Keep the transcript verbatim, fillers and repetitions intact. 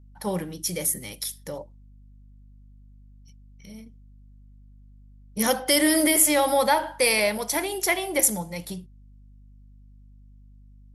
通る道ですね、きっと。えやってるんですよ。もうだって、もうチャリンチャリンですもんね、きっと。